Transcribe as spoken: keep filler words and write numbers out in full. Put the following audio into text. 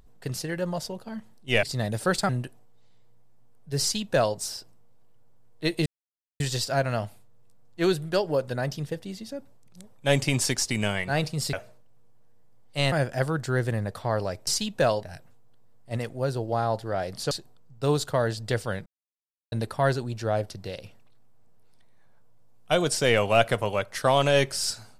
considered a muscle car. Yeah. sixty-nine. The first time, the seatbelts, it, it was just, I don't know. It was built, what, the nineteen fifties, you said? nineteen sixty-nine. nineteen sixty-nine. And I've ever driven in a car like seatbelt, and it was a wild ride. So those cars different than the cars that we drive today. I would say a lack of electronics,